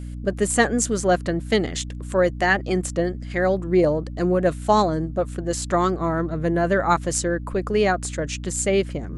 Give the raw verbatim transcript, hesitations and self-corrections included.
But the sentence was left unfinished, for at that instant Harold reeled and would have fallen but for the strong arm of another officer quickly outstretched to save him.